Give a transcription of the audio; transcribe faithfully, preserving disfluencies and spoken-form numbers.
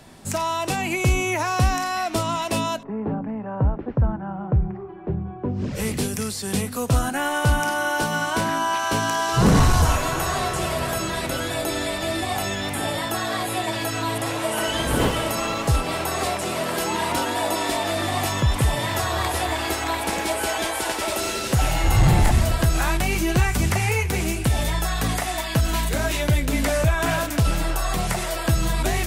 सा नहीं है माना तेरा मेरा अफसाना, एक दूसरे को पाना।